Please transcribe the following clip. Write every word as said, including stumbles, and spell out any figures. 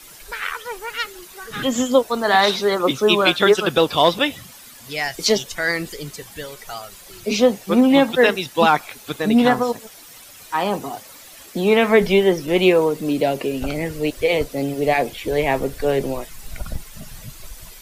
This is the one that I actually have a clue. He, he, he turns into Bill Cosby? Yes, it just, he turns into Bill Cosby. It's just, but, you never... But then he's black, but then he never, I am black. You never do this video with me ducking, and if we did, then we'd actually have a good one.